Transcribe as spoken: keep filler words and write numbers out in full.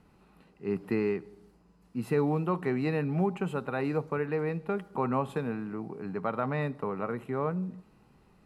Este, y segundo, que vienen muchos atraídos por el evento y conocen el, el departamento o la región